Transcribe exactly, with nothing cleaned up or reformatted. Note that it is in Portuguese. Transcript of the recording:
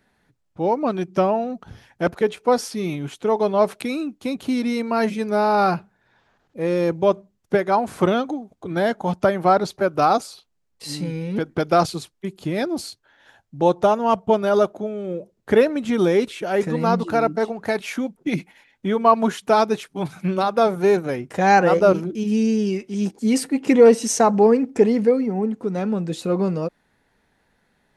Pô, mano, então é porque, tipo assim, o estrogonofe, quem, quem queria imaginar é, bot- pegar um frango, né, cortar em vários pedaços, em pe- Sim. pedaços pequenos, botar numa panela com creme de leite, aí do Creme nada o de cara pega leite. um ketchup e uma mostarda, tipo, nada a ver, velho. Cara, Nada a e, ver. e, e isso que criou esse sabor incrível e único, né, mano, do estrogonofe.